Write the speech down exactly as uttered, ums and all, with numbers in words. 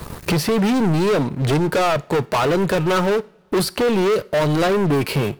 किसी भी नियम जिनका आपको पालन करना हो उसके लिए ऑनलाइन देखें